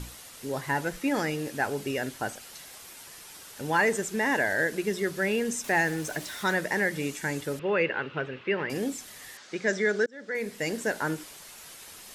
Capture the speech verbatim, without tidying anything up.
You will have a feeling that will be unpleasant. And why does this matter? Because your brain spends a ton of energy trying to avoid unpleasant feelings, because your lizard brain thinks that un-